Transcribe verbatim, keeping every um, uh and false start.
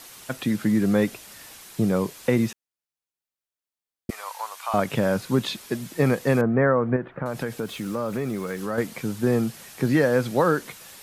have to for you to make, you know, eighty, you know, on a podcast, which in a, in a narrow niche context that you love anyway, right? Because then, because yeah, it's work,